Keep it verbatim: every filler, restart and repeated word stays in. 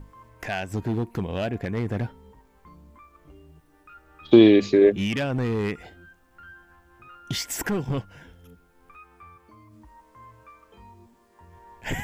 家族ごっこも悪かねえだろ。Sí, sí. いらねえ。しつこい。